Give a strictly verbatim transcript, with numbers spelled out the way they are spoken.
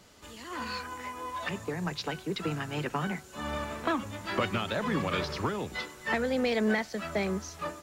Yuck. I'd very much like you to be my maid of honor. Oh. But not everyone is thrilled. I really made a mess of things.